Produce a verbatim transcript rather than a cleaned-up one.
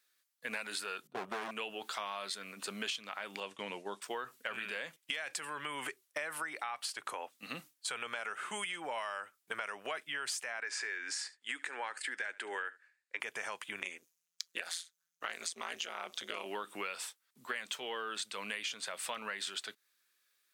And that is a, a very noble cause, and it's a mission that I love going to work for every day. Yeah, to remove every obstacle. Mm-hmm. So no matter who you are, no matter what your status is, you can walk through that door and get the help you need. Yes, right. And it's my job to go work with grantors, donations, have fundraisers to